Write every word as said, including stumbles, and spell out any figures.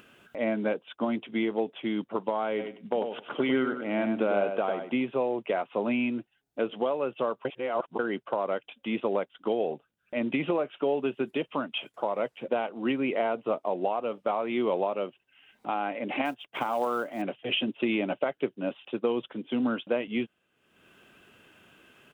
and that's going to be able to provide both clear and uh, dyed diesel, gasoline, as well as our proprietary product, Diesel X Gold. And Diesel X Gold is a different product that really adds a, a lot of value, a lot of uh, enhanced power and efficiency and effectiveness to those consumers that use